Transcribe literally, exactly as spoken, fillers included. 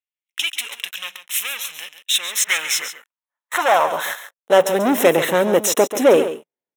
Klikt u op de knop volgende zoals deze. Geweldig! Laten we nu verder gaan met stap twee.